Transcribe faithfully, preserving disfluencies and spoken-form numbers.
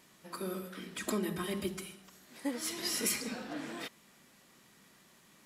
Donc, euh, du coup, on n'a pas répété. C'est, c'est...